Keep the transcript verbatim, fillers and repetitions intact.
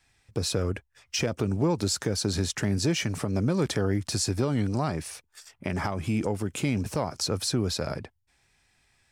episode, Chaplain Will discusses his transition from the military to civilian life and how he overcame thoughts of suicide.